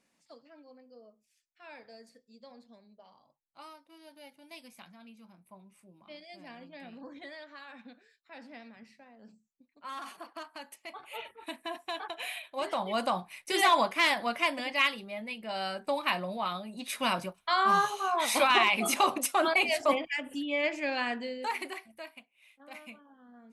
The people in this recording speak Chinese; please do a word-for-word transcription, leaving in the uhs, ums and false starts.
有看过那个哈尔的城移动城堡，啊，对对对，就那个想象力就很丰富对，嘛。那个想对，那对象确实很不错，我觉得那个哈尔哈尔确实还蛮帅的。啊，对，我懂我懂。就对像我看我看哪吒里面那个东海龙王一出来，我就啊、哦，帅，就就然后那个谁那种，他爹是吧？对对对对对对对。啊，